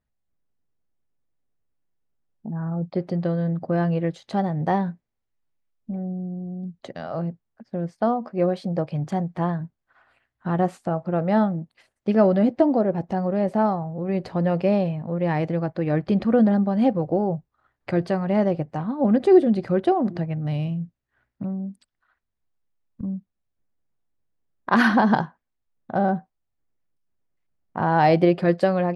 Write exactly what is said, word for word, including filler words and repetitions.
아, 어쨌든 너는 고양이를 추천한다. 음, 저, 그래서 그게 훨씬 더 괜찮다. 알았어. 그러면 네가 오늘 했던 거를 바탕으로 해서 우리 저녁에 우리 아이들과 또 열띤 토론을 한번 해보고 결정을 해야 되겠다. 아, 어느 쪽이 좋은지 결정을 못 하겠네. 음, 음. 아, 어, 아, 아이들이 결정을